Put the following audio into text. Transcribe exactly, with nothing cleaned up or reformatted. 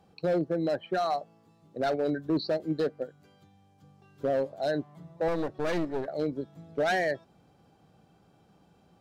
closing my shop, and I wanted to do something different. So I informed this lady that owns this grass.